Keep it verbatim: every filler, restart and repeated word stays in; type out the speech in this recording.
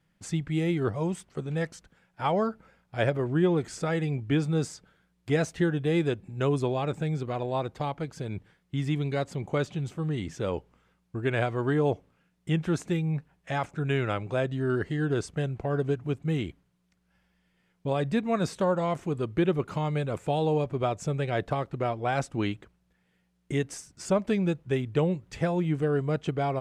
C P A, your host for the next hour. I have a real exciting business guest here today that knows a lot of things about a lot of topics, and he's even got some questions for me. So we're going to have a real interesting afternoon. I'm glad you're here to spend part of it with me. Well, I did want to start off with a bit of a comment, a follow-up about something I talked about last week. It's something that they don't tell you very much about